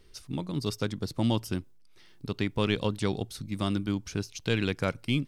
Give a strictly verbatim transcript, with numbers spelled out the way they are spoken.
mogą zostać bez pomocy. Do tej pory oddział obsługiwany był przez cztery lekarki,